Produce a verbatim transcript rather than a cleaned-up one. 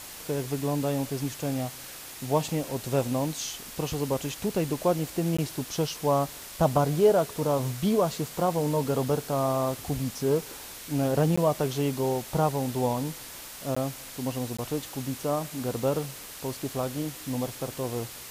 to jak wyglądają te zniszczenia właśnie od wewnątrz. Proszę zobaczyć, tutaj dokładnie w tym miejscu przeszła ta bariera, która wbiła się w prawą nogę Roberta Kubicy, raniła także jego prawą dłoń. Tu możemy zobaczyć Kubica, Gerber, polskie flagi, numer startowy